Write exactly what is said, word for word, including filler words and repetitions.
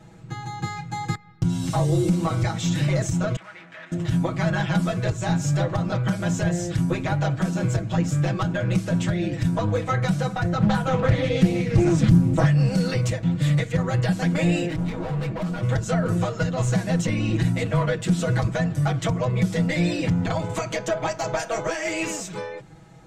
Oh my gosh, it's the twenty-fifth. We're gonna have a disaster on the premises. We got the presents and placed them underneath the tree, but we forgot to buy the batteries. Friendly tip, if you're a dad like me, you only wanna preserve a little sanity in order to circumvent a total mutiny. Don't forget to buy the batteries.